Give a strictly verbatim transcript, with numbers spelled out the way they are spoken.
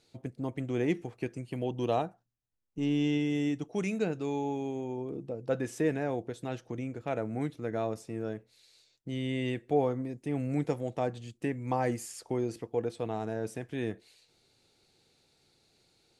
não pendurei porque eu tenho que moldurar. E do Coringa, do, da, da D C, né? O personagem Coringa, cara, muito legal, assim, velho. E, pô, eu me- tenho muita vontade de ter mais coisas pra colecionar, né? Eu sempre.